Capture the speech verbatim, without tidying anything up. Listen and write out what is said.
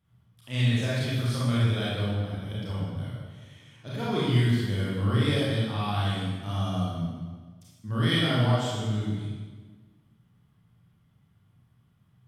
and it's actually for somebody that I don't I, I don't know. A couple of years ago, Maria and I, um, Maria and I watched the movie